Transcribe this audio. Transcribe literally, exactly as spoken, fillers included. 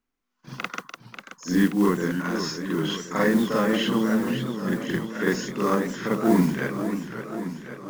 Sie wurden erst durch Einreichungen mit dem Festland verbunden.